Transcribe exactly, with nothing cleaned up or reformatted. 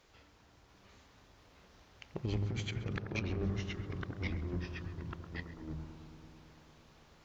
запусти